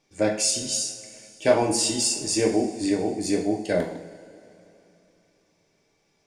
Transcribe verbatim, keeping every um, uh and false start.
V A C six quarante-six zéro zéro zéro K O.